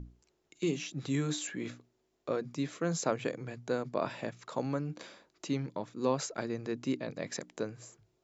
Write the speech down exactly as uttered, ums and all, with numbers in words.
Each deals with A different subject matter but have common theme of loss identity and acceptance